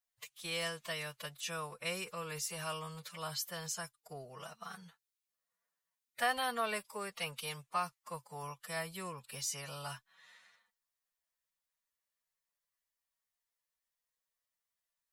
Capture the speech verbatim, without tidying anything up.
kieltä, jota Joe ei olisi halunnut lastensa kuulevan. Tänään oli kuitenkin pakko kulkea julkisilla.